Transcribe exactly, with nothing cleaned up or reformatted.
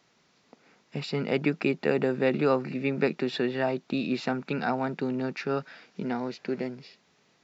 as an educator the value of giving back to society is something I want to nurture in our students